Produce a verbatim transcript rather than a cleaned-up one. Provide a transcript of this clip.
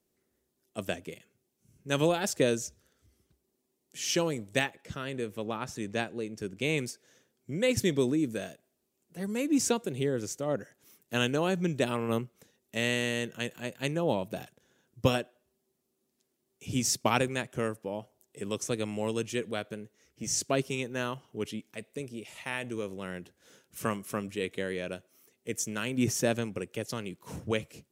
of that game. Now, Velasquez showing that kind of velocity that late into the games makes me believe that there may be something here as a starter. And I know I've been down on him, and I, I, I know all of that. But he's spotting that curveball. It looks like a more legit weapon. He's spiking it now, which he, I think he had to have learned from, from Jake Arrieta. It's ninety-seven, but it gets on you quick.